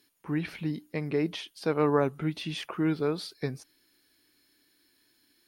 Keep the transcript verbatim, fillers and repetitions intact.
briefly engaged several British cruisers and